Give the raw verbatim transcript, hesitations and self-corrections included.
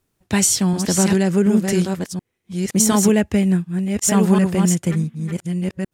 patience, d'avoir de la volonté. Mais ça en vaut la peine. Ça en vaut la peine, Nathalie.